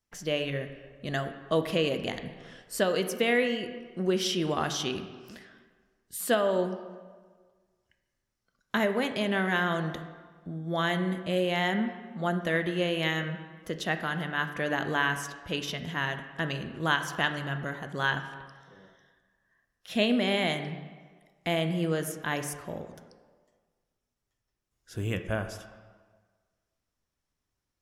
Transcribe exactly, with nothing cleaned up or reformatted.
next day you're, you know, okay again. So it's very wishy-washy. So I went in around one a.m., one thirty a.m. to check on him after that last patient had, I mean, last family member had left. Came in and he was ice cold. So he had passed.